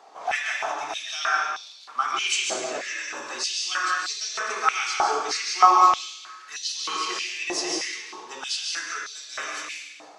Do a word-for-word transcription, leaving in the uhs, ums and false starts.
magnífica de treinta y cinco años, que tenga más, porque situamos en su origen en ese hito de nacimiento de